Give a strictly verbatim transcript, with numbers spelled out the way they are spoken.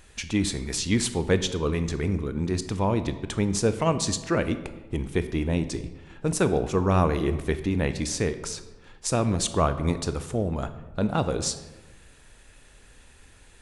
Introducing this useful vegetable into England is divided between Sir Francis Drake in fifteen eighty and Sir Walter Raleigh in fifteen eighty-six, some ascribing it to the former and others